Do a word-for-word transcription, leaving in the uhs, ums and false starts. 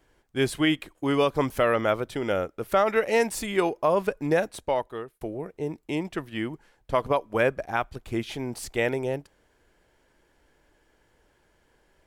This week, we welcome Farah Mavatuna, the founder and C E O of NetSparker, for an interview. Talk about web application scanning and